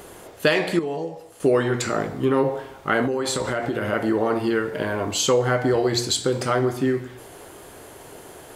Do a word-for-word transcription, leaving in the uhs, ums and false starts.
Thank you all for your time. You know, I am always so happy to have you on here, and I'm so happy always to spend time with you.